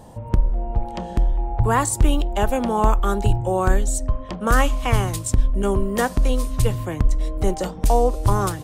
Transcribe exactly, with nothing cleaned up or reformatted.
Grasping evermore on the oars, my hands know nothing different than to hold on